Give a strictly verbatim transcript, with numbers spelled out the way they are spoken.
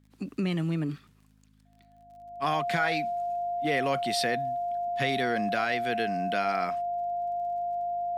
men and women. Okay, yeah, like you said, Peter and David and uh,